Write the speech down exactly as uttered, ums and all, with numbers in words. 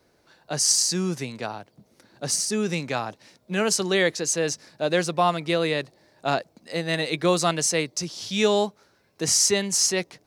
A soothing God. A soothing God. Notice the lyrics. It says, uh, there's a balm in Gilead. Uh, and then it goes on to say, to heal the sin-sick